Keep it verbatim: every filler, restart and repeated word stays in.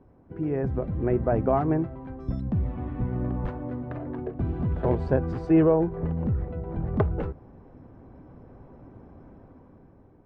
P S made by Garmin. It's all set to zero.